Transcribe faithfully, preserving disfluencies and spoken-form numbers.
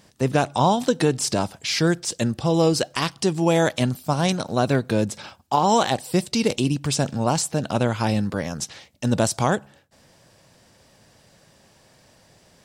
They've got all the good stuff, shirts and polos, activewear, and fine leather goods, all at fifty to eighty percent less than other high-end brands. And the best part?